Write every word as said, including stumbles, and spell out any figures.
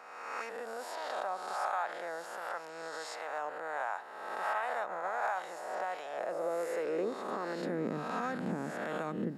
We've been listening to Doctor Scott Garrison from the University of Alberta. To find out more about his study, as well as a linked commentary and podcast by Doctor